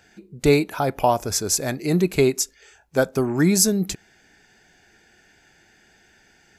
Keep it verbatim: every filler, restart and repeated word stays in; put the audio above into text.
date hypothesis and indicates that the reason to